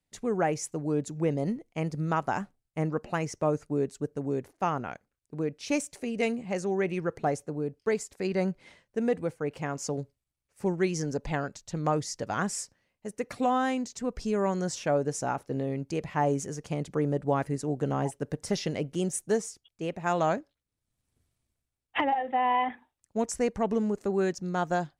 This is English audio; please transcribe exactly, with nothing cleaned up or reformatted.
to erase the words women and mother and replace both words with the word whānau. The word chest feeding has already replaced the word breastfeeding. The Midwifery Council, for reasons apparent to most of us, has declined to appear on this show this afternoon. Deb Hayes is a Canterbury midwife who's organised the petition against this. Deb, hello. Hello there. What's their problem with the words mother